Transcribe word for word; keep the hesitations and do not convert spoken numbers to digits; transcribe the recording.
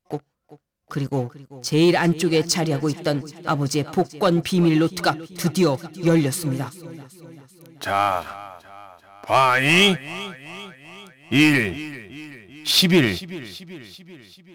그리고 제일 안쪽에 자리하고 있던 아버지의 복권 비밀 노트가 드디어 열렸습니다. 자, 봐이. 일, 십일.